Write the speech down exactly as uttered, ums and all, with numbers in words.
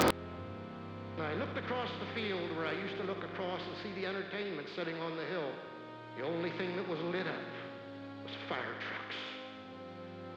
I looked across the field where I used to look across and see the entertainment sitting on the hill. The only thing that was lit up was fire trucks.